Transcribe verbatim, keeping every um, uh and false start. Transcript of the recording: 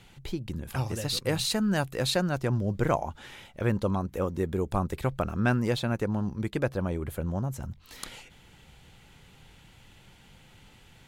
pigg nu faktiskt. Ja, jag, jag, känner att, jag känner att jag mår bra. Jag vet inte om ant- och det beror på antikropparna, men jag känner att jag mår mycket bättre än vad jag gjorde för en månad sedan.